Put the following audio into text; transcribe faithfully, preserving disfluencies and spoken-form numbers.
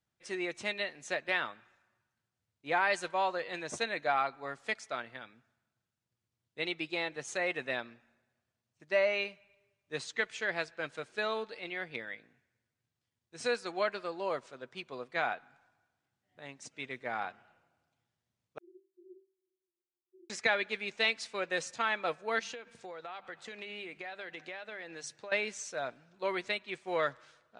to the attendant and sat down. The eyes of all in the synagogue were fixed on him. Then he began to say to them, "Today the scripture has been fulfilled in your hearing." This is the word of the Lord for the people of God. Thanks be to God. God, we give you thanks for this time of worship, for the opportunity to gather together in this place. Uh, Lord, we thank you for uh,